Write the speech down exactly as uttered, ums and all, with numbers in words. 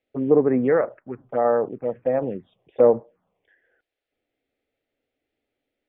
a little bit of Europe with our with our families. So